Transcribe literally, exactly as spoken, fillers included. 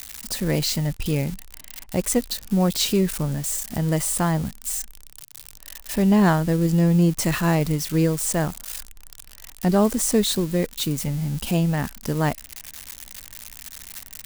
alteration appeared, except more cheerfulness and less silence. For now there was no need to hide his real self, and all the social virtues in him came out delightfully.